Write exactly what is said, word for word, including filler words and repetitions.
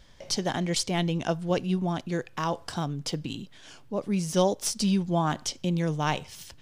to the understanding of what you want your outcome to be. What results do you want in your life?